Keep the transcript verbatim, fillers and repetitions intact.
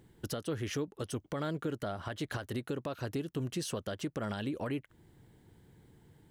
खर्चाचो हिशोब अचूकपणान करता हाची खात्री करपाखातीर तुमची स्वताची प्रणाली ऑडिट